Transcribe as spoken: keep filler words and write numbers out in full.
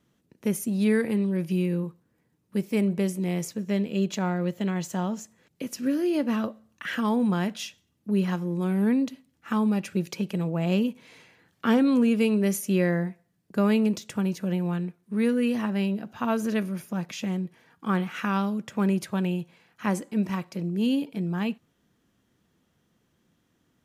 this year in review within business, within H R, within ourselves, it's really about how much we have learned, how much we've taken away. I'm leaving this year, going into twenty twenty-one, really having a positive reflection on how twenty twenty has impacted me and my